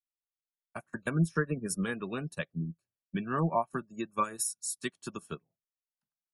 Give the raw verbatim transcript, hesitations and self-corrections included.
After demonstrating his mandolin technique, Monroe offered the advice, stick to the fiddle.